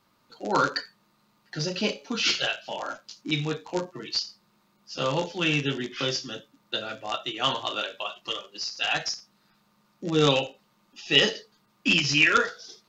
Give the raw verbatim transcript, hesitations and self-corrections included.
cork because I can't push it that far, even with cork grease. So hopefully the replacement that I bought, the Yamaha that I bought to put on this Stax, will fit easier